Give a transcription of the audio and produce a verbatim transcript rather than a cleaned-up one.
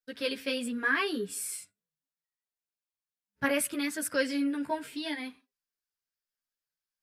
do que ele fez e mais, parece que nessas coisas a gente não confia, né?